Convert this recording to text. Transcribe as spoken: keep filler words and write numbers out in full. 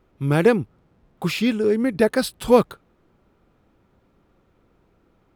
Madam, کُشی لٲے مےٚ ڈیكس تھۄكھ ۔